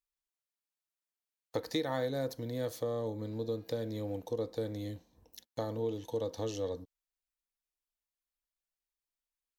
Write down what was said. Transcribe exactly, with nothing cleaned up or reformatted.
فكتير عائلات من يافا ومن مدن تانية ومن قرى تانية، تعال نقول القرى تهجرت